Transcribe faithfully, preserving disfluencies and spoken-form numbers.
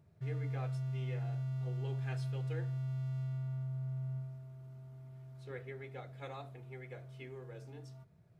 Here we got the uh, a low pass filter. So right here we got cutoff and here we got Q or resonance.